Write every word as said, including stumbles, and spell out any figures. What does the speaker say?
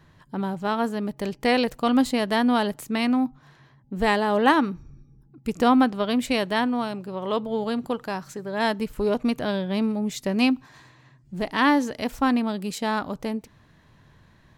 המעבר הזה מטלטל את כל מה שידענו על עצמנו ועל העולם. פתאום הדברים שידענו הם כבר לא ברורים כל כך, סדרי העדיפויות מתערערים ומשתנים, ואז איפה אני מרגישה אותנטית?